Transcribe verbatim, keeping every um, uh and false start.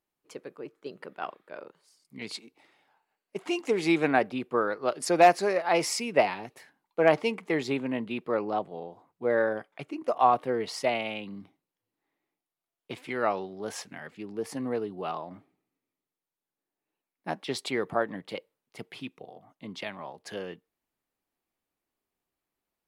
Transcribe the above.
typically think about ghosts. I think there's even a deeper, so that's what I see that, but I think there's even a deeper level where I think the author is saying, if you're a listener, if you listen really well, not just to your partner, to, to people in general, to